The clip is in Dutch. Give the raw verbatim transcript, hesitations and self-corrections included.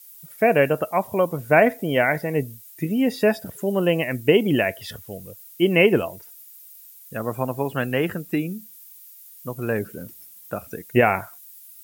verder dat de afgelopen vijftien jaar zijn er drieënzestig vondelingen en babylijkjes gevonden. In Nederland. Ja, waarvan er volgens mij negentien nog leefden, dacht ik. Ja.